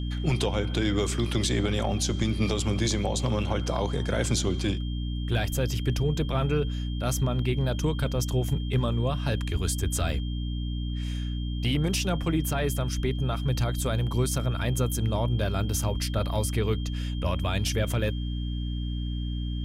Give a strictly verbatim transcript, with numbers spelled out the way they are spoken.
unterhalb der Überflutungsebene anzubinden, dass man diese Maßnahmen halt auch ergreifen sollte. Gleichzeitig betonte Brandl, dass man gegen Naturkatastrophen immer nur halb gerüstet sei. Die Münchner Polizei ist am späten Nachmittag zu einem größeren Einsatz im Norden der Landeshauptstadt ausgerückt. Dort war ein Schwerverletzter